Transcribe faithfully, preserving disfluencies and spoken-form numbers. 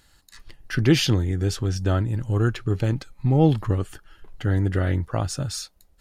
Traditionally, this was done in order to prevent mold growth during the drying process.